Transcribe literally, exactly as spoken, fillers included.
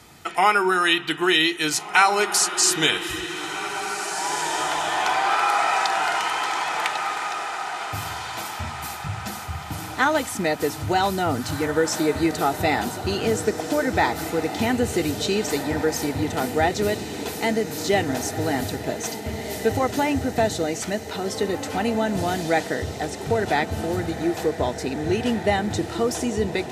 Honorary degree is Alex Smith. Alex Smith is well known to University of Utah fans. He is the quarterback for the Kansas City Chiefs, a University of Utah graduate, and a generous philanthropist. Before playing professionally, Smith posted a twenty-one one record as quarterback for the U football team, leading them to postseason victory.